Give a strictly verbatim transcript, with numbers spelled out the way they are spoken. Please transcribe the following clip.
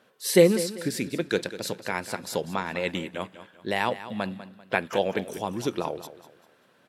เซนส์คือสิ่งที่มันเกิดจากประสบการณ์สั่งสมมาในอดีตเนาะแล้วมันกลั่นกรองมาเป็นความรู้สึกเรา